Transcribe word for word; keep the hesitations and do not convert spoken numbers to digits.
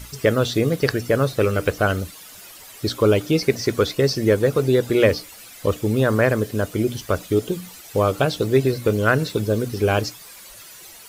Χριστιανός είμαι και χριστιανός θέλω να πεθάνω. Τις κολακίες και τις υποσχέσεις διαδέχονται οι απειλές, ώσπου μία μέρα με την απειλή του σπαθιού του, ο Αγάς οδήγησε τον Ιωάννη στο τζαμί της Λάρισσας